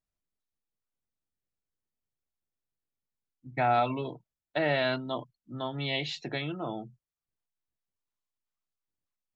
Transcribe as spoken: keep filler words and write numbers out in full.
Galo, é, não, não me é estranho, não.